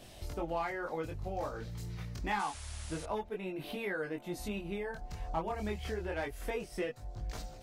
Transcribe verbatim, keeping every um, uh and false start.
the wire or the cord. Now, this opening here that you see here, I want to make sure that I face it